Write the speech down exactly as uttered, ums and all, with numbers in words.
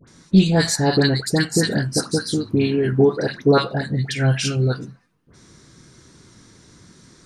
He has had an extensive and successful career both at club and international level.